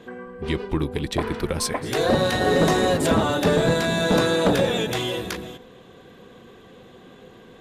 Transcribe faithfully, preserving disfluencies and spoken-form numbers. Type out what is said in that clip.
ఎప్పుడు గెలిచేది దురాశే.